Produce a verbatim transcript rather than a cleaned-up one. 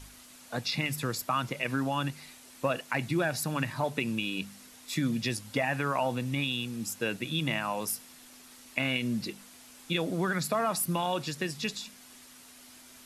a chance to respond to everyone, but I do have someone helping me to just gather all the names, the the emails, and you know, we're gonna start off small, just as just